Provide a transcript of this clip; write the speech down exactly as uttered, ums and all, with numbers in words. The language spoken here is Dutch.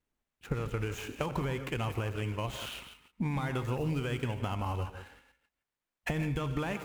Zodat er dus elke week een aflevering was, maar dat we om de week een opname hadden. En dat blijkt